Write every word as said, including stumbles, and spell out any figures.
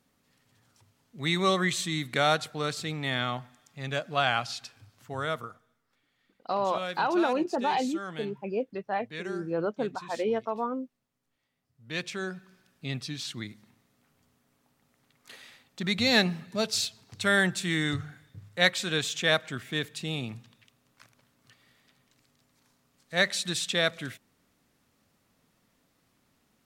We will receive God's blessing now and at last forever. اه او لو انت بقى ليك في الحاجات بتاعت الرياضات البحريه طبعا. Bitter into sweet. To begin, let's turn to Exodus chapter fifteen. Exodus chapter